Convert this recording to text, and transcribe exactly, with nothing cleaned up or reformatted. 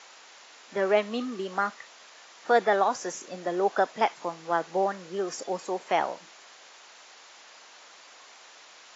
The renminbi marked further losses in the local platform while bond yields also fell.